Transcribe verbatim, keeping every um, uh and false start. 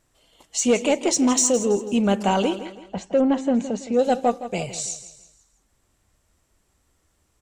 Si aquest és massa dur i metàl·lic, es té una sensació de poc pes.